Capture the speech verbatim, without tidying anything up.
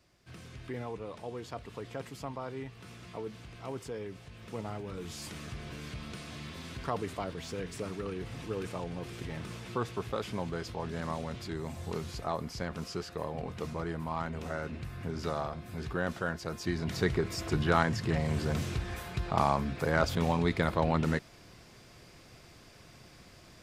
being able to always have to play catch with somebody, I would I would say when I was probably five or six, I really, really fell in love with the game. First professional baseball game I went to was out in San Francisco. I went with a buddy of mine who had his uh, his grandparents had season tickets to Giants games, and um, they asked me one weekend if I wanted to make